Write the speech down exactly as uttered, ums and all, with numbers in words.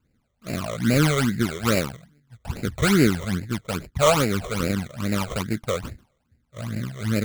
uh, mainly the, well, the previous ones because Polly is in, and also because, I mean, we had